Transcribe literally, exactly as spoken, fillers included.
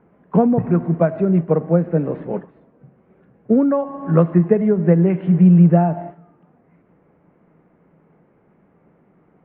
como preocupación y propuesta en los foros. Uno, los criterios de elegibilidad.